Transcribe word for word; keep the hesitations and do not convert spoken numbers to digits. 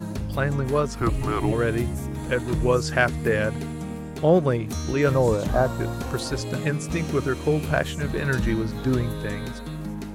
plainly was heavy metal already. Edward was half dead. Only Leonora, active, persistent instinct with her cold, passionate energy, was doing things.